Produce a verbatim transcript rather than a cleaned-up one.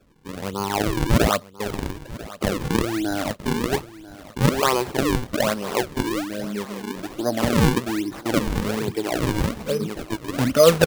انت قصدك